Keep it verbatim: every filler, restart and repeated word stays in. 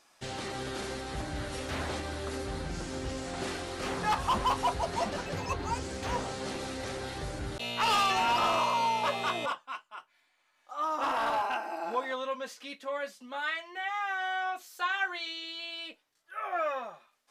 Oh! Well, your little mosquito is mine now. Sorry. Ugh.